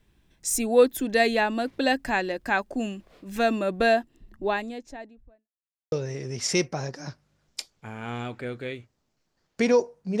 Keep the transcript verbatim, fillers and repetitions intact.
si wotu ɖe yame kple ka le ka kum ve me be wòanye tsaɖiƒe. De, de cepa acá. Ah, ok, ok. Pero mira